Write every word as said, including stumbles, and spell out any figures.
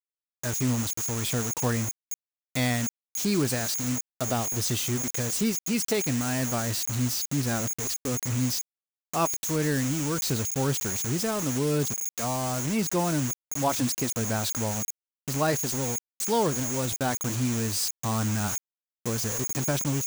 a few moments before we started recording, and he was asking about this issue because he's he's taken my advice, and he's he's out of Facebook, and he's off Twitter, and he works as a forester, so he's out in the woods with his dog, and he's going and watching his kids play basketball. His life is a little slower than it was back when he was on, uh, what was it, Confessional